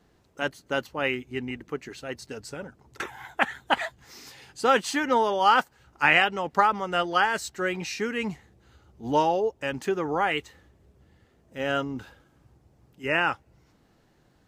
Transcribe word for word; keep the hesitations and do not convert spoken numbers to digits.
That's, that's why you need to put your sights dead center. So it's shooting a little off. I had no problem on that last string shooting low and to the right. And yeah,